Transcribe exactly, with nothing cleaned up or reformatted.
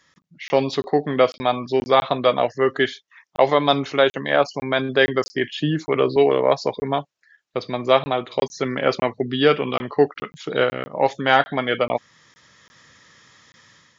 schon zu gucken, dass man so Sachen dann auch wirklich, auch wenn man vielleicht im ersten Moment denkt, das geht schief oder so oder was auch immer, dass man Sachen halt trotzdem erstmal probiert und dann guckt, äh, oft merkt man ja dann auch,